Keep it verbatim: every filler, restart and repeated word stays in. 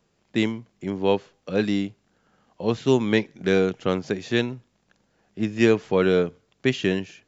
team involved early also make the transition easier for the patients